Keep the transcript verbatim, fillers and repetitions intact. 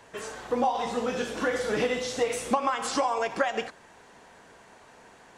From all these religious pricks with hidden sticks, my mind's strong like Bradley.